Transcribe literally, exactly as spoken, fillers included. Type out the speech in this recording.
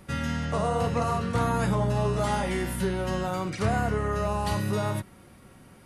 About my whole life, feel I'm better off left